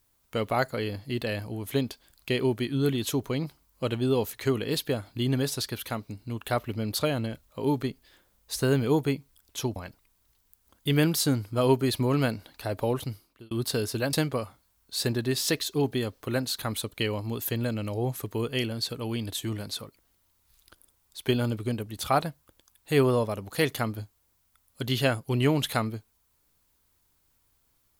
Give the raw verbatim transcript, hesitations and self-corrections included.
Børge Bak og et af Ove Flint gav O B yderligere to point, og da Hvidovre fik høvl af Esbjerg, lignede mesterskabskampen nu et kapløb mellem træerne og O B, stadig med O B, to point. I mellemtiden var O B's målmand, Kai Poulsen, blevet udtaget til landstemper, sendte det seks O B'er på landskampsopgaver mod Finland og Norge for både A-landshold og enogtyve-landshold. Spillerne begyndte at blive trætte, herudover var der pokalkampe, og de her unionskampe